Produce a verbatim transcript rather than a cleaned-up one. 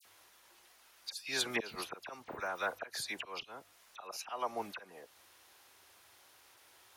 Sis mesos de temporada exitosa a la Sala Muntaner.